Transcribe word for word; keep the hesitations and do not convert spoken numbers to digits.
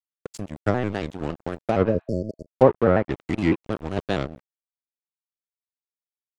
ninety-one point five F M, Fort Bragg at eighty-eight point one F M.